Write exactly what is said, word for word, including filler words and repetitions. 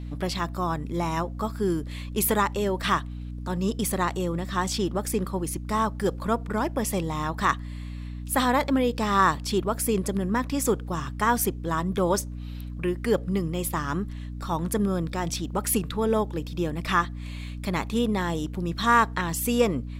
ประชากรแล้วก็คืออิสราเอลค่ะตอนนี้อิสราเอลนะคะฉีดวัคซีนโควิด สิบเก้า เกือบครบ ร้อยเปอร์เซ็นต์ แล้วค่ะสหรัฐอเมริกาฉีดวัคซีนจำนวนมากที่สุดกว่าเก้าสิบล้านโดสหรือเกือบหนึ่งในสามของจำนวนการฉีดวัคซีนทั่วโลกเลยทีเดียวนะคะขณะที่ในภูมิภาคอาเซียน